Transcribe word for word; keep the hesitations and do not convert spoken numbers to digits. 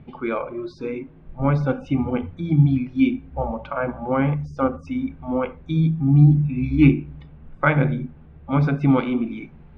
Creole, you say moins senti moins humilié. One more time, moins senti moins humilié. Finally, moins senti moins humilié.